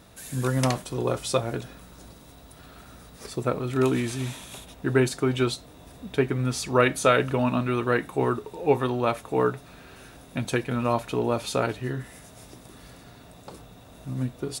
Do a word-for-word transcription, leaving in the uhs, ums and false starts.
and bring it off to the left side. So that was real easy. You're basically just taking this right side, going under the right cord over the left cord, and taking it off to the left side here. I'll make this